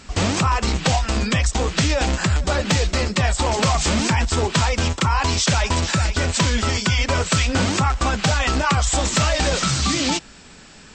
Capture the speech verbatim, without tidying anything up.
Partybomben explodieren, weil wir den Dancefloor rocken. Eins, zwei, drei, die Party steigt. Jetzt will hier jeder singen. Pack mal deinen Arsch zur Seite.